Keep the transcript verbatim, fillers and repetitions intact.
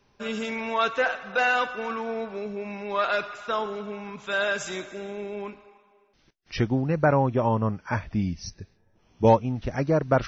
وتأبى قلوبهم وأكثرهم فاسقون. چگونه برای آنان عهدی است با اینکه اگر بر